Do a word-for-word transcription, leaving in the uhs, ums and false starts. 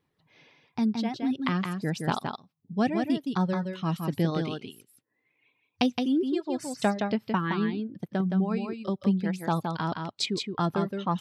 And, and gently, gently ask, ask yourself, yourself what, what are, are the, the other, other possibilities? possibilities? I think, I think you will start, start to find that the, the more you open yourself up to other possibilities,